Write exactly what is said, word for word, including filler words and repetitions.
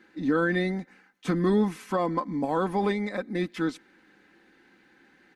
yearning to move from marveling at nature's